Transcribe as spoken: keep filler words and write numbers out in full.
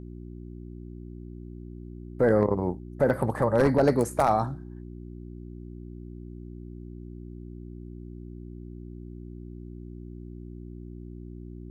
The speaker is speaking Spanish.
Pero, pero como que a uno igual le gustaba.